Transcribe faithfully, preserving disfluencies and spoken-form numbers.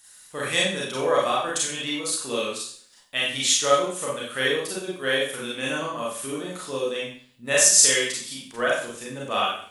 For him the door of opportunity was closed, and he struggled from the cradle to the grave for the minimum of food and clothing necessary to keep breath within the body.